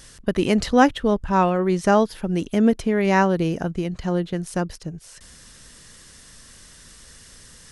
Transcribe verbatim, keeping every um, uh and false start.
but the intellectual power results from the immateriality of the intelligent substance.